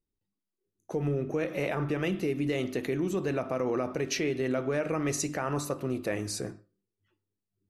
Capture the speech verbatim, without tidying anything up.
Comunque è ampiamente evidente che l'uso della parola precede la guerra messicano-statunitense.